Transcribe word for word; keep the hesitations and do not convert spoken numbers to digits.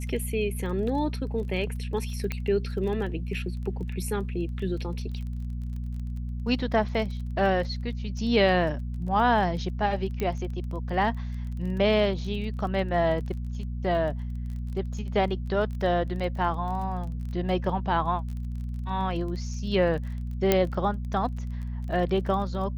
que c'est, c'est un autre contexte. Je pense qu'il s'occupait autrement, mais avec des choses beaucoup plus simples et plus authentiques. Oui, tout à fait. Euh, ce que tu dis, euh, moi, j'ai pas vécu à cette époque-là, mais j'ai eu quand même euh, des petites, euh, des petites anecdotes euh, de mes parents, de mes grands-parents et aussi euh, des grandes tantes, euh, des grands-oncles